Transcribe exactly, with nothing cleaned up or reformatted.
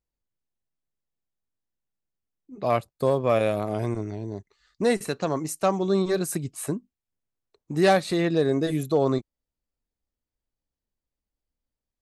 Arttı o bayağı. Aynen aynen. Neyse tamam, İstanbul'un yarısı gitsin. Diğer şehirlerinde yüzde onu.